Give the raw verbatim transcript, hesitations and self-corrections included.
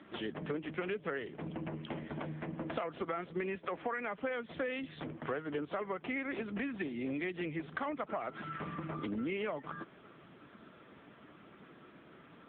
twenty twenty-three. South Sudan's Minister of Foreign Affairs says President Salva Kiir is busy engaging his counterparts in New York